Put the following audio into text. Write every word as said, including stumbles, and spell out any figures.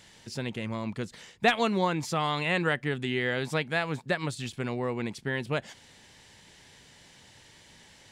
Then I came home because that one won song and record of the year. I was like, that was that must have just been a whirlwind experience. But